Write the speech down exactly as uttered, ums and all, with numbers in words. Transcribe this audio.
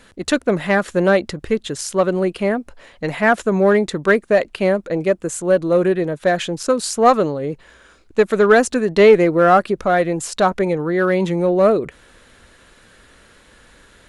It took them half the night to pitch a slovenly camp, and half the morning to break that camp and get the sled loaded in a fashion so slovenly that for the rest of the day they were occupied in stopping and rearranging the load.